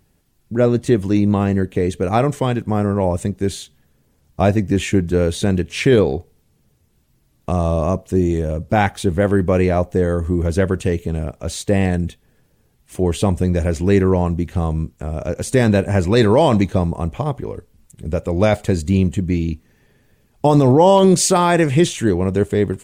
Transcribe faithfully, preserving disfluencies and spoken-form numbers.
relatively minor case, but I don't find it minor at all. I think this, I think this should uh, send a chill uh, up the uh, backs of everybody out there who has ever taken a, a stand for something that has later on become uh, a stand that has later on become unpopular, that the left has deemed to be on the wrong side of history, one of their favorite